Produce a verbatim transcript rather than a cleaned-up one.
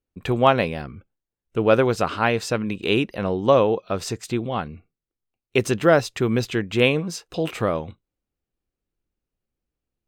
to one a.m. The weather was a high of seventy-eight and a low of sixty-one. It's addressed to a Mister James Pultrow.